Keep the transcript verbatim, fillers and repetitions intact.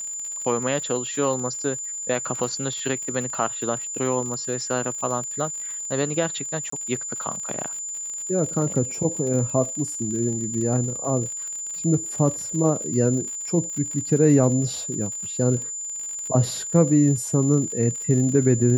koymaya çalışıyor olması veya kafasında sürekli beni karşılaştırıyor olması vesaire falan filan. Yani beni gerçekten çok yıktı kanka ya. Ya kanka çok e, haklısın dediğim gibi yani abi. Şimdi Fatma yani çok büyük bir kere yanlış yapmış. Yani başka bir insanın e, teninde bedeninde